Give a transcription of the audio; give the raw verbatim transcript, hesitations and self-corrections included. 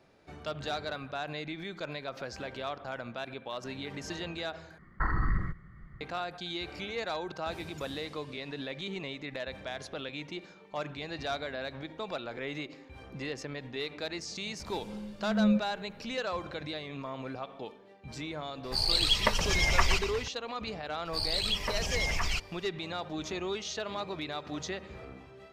तब जाकर अंपायर ने रिव्यू करने का फैसला किया और थर्ड अंपायर के पास ये डिसीजन गया। देखा कि ये क्लियर आउट था क्योंकि बल्ले को गेंद लगी ही नहीं थी, डायरेक्ट पैड्स पर लगी थी और गेंद जाकर डायरेक्ट विकेटों पर लग रही थी। जैसे में देखकर इस चीज़ को थर्ड अंपायर ने क्लियर आउट कर दिया इमाम उल हक को। जी हाँ दोस्तों, इस चीज़ को देखकर खुद रोहित शर्मा भी हैरान हो गए कि कैसे मुझे बिना पूछे, रोहित शर्मा को बिना पूछे